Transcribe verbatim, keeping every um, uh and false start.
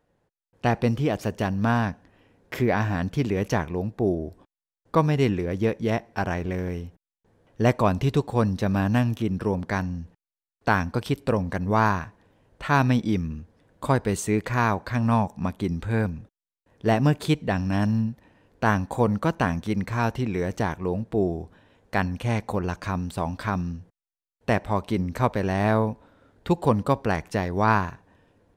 แต่เป็นที่อัศจรรย์มากคืออาหารที่เหลือจากหลวงปู่ก็ไม่ได้เหลือเยอะแยะอะไรเลยและก่อนที่ทุกคนจะมานั่งกินรวมกันต่างก็คิดตรงกันว่าถ้าไม่อิ่มค่อยไปซื้อข้าวข้างนอกมากินเพิ่มและเมื่อคิดดังนั้นต่างคนก็ต่างกินข้าวที่เหลือจากหลวงปู่กันแค่คนละคำสองคำแต่พอกินเข้าไปแล้วทุกคนก็แปลกใจว่า